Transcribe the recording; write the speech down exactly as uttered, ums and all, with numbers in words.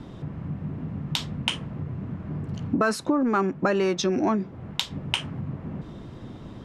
Baskur mam ɓalejum on.